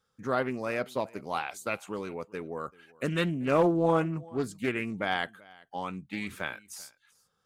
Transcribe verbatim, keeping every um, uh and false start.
driving layups off the glass. That's really what they were. And then no one was getting back on defense.